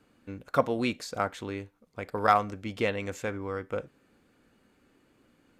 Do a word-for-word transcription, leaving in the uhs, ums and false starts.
a couple weeks actually, like around the beginning of February, but